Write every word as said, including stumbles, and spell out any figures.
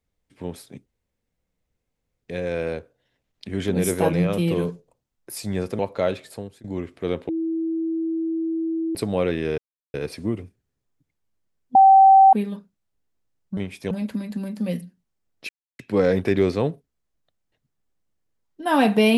Tipo, assim, Rio de O Janeiro é estado inteiro. violento. Sim, exatamente locais que são seguros. Por exemplo, onde você mora aí é, é seguro? Tranquilo. A gente tem, Muito, muito, muito mesmo. tipo, é interiorzão? Não, é bem.